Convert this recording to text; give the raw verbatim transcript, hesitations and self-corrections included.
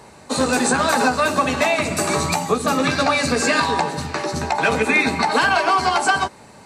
Los organizadores de todo el comité, un saludito muy especial. Claro que sí. Claro, vamos avanzando.